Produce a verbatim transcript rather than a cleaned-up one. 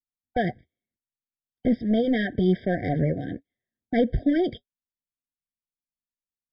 But this may not be for everyone. My point